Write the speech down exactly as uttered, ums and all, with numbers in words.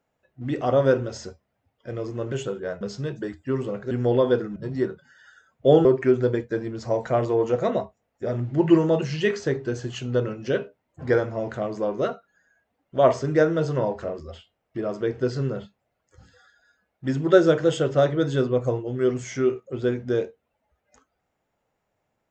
Bir ara vermesi. En azından beş ay gelmesini bekliyoruz arkadaşlar. Bir mola verelim, ne diyelim. on dört gözle beklediğimiz halka arz olacak ama yani bu duruma düşeceksek de seçimden önce gelen halka arzlarda varsın gelmesin o halka arzlar. Biraz beklesinler. Biz buradayız arkadaşlar. Takip edeceğiz bakalım. Umuyoruz şu özellikle